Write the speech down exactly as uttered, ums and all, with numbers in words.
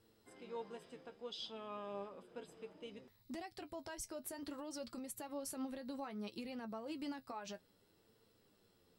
В області також в перспективі. Директор Полтавського центру розвитку місцевого самоврядування Ірина Балибіна каже,